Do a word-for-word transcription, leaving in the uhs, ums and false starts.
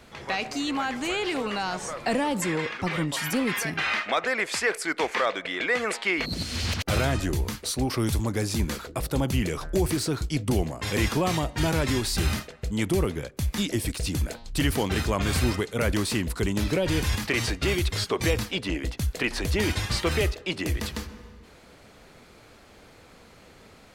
Такие модели у нас. Радио погромче сделайте. Модели всех цветов радуги. Ленинский. Радио слушают в магазинах, автомобилях, офисах и дома. Реклама на Радио семь. Недорого и эффективно. Телефон рекламной службы Радио семь в Калининграде тридцать девять сто пять и девять. тридцать девять сто пять и девять.